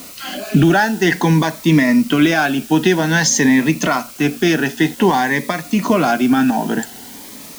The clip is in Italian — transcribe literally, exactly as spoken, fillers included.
Durante il combattimento le ali potevano essere ritratte per effettuare particolari manovre.